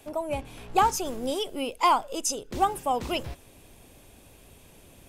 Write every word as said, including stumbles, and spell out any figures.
公园，邀请你与 L 一起 Run for Green。